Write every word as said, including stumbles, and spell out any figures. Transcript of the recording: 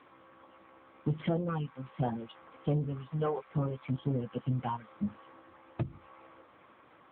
With sunrise outside, then there is no authority here but embarrassment.